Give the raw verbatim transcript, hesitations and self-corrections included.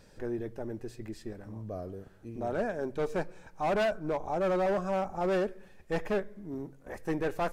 que directamente si quisiéramos. Vale. Y... ¿Vale? Entonces, ahora no, ahora lo que vamos a, a ver es que mmm, esta interfaz